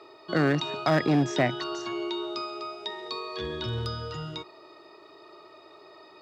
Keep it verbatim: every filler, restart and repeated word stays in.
Earth are insects.